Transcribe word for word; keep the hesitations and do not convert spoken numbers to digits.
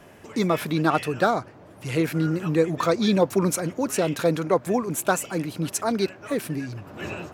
Immer für die NATO da. Wir helfen ihnen in der Ukraine, obwohl uns ein Ozean trennt und obwohl uns das eigentlich nichts angeht, helfen wir ihnen.